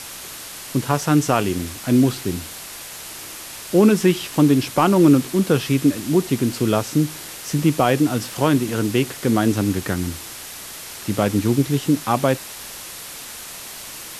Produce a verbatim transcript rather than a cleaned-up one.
und Hassan Salim, ein Muslim. Ohne sich von den Spannungen und Unterschieden entmutigen zu lassen, sind die beiden als Freunde ihren Weg gemeinsam gegangen. Die beiden Jugendlichen arbeiten